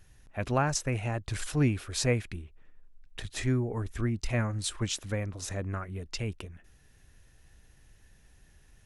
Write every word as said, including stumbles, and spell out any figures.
At last they had to flee for safety, to two or three towns which the Vandals had not yet taken.